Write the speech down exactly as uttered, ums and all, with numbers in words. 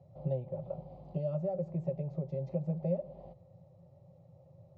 नहीं कर रहा। तो यहाँ से आप इसकी सेटिंग्स को चेंज कर सकते हैं।